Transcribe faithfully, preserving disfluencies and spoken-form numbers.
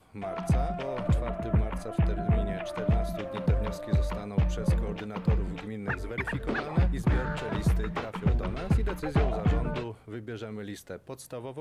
marca. Po czwartego marca w terminie czternastu dni te wnioski zostaną przez koordynatorów gminnych zweryfikowane i zbiorcze listy trafią do nas i decyzją zarządu wybierzemy listę podstawową.